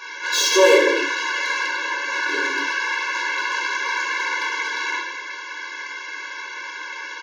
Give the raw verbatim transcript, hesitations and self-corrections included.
straight.